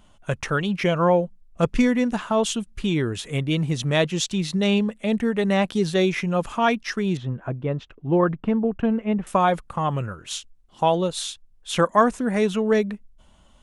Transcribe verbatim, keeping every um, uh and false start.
Attorney General, appeared in the House of Peers and in His Majesty's name entered an accusation of high treason against Lord Kimbolton and five commoners, Hollis, Sir Arthur Hazelrig,